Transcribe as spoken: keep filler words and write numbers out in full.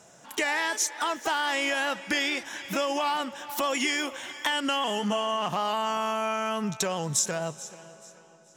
Gets on fire, be the one for you and no more harm. Don't stop.